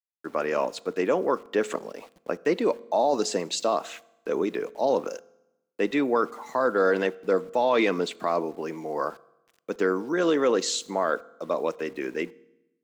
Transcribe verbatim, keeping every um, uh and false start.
everybody else, but they don't work differently. Like they do all the same stuff that we do, all of it. They do work harder and they, their volume is probably more, but they're really, really smart about what they do. They